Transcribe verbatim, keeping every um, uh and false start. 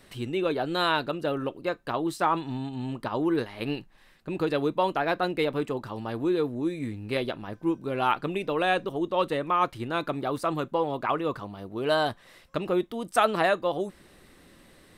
填呢個人啦，咁就六一九三五五九零。咁佢就會幫大家登記入去做球迷會嘅會員嘅，入埋 group 噶啦。咁呢度呢都好多謝 Martin 啦，咁有心去幫我搞呢個球迷會啦。咁佢都真係一個好